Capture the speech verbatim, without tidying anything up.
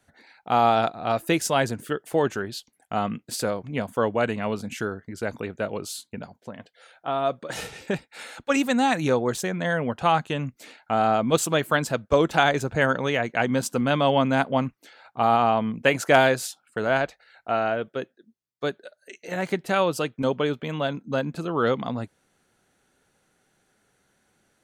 uh, uh, fakes, lies, and for- forgeries. Um, so, you know, for a wedding, I wasn't sure exactly if that was, you know, planned. Uh, but, but even that, you know, we're sitting there and we're talking. Uh, most of my friends have bow ties, apparently. I, I missed the memo on that one. Um, thanks, guys, for that. Uh, but, but, and I could tell it was like nobody was being let, let into the room. I'm like,